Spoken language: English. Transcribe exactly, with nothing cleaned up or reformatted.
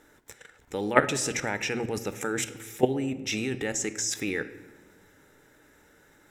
The largest attraction was the first fully geodesic sphere.